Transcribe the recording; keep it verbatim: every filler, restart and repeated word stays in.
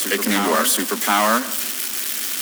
Awakening to our superpower.